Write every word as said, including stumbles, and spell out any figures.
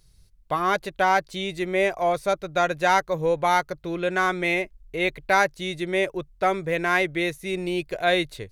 पाँचटा चीजमे औसत दर्जाक होबाक तुलनामे एकटा चीजमे उत्तम भेनाइ बेसी नीक अछि।